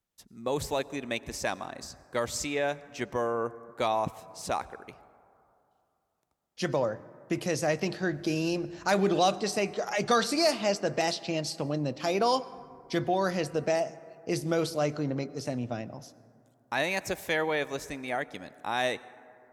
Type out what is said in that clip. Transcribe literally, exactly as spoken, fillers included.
most likely to make the semis? Garcia, Jabeur, Goff, Sakkari. Jabeur, because I think her game, I would love to say Garcia has the best chance to win the title. Jabeur has the bet is most likely to make the semifinals. I think that's a fair way of listing the argument. I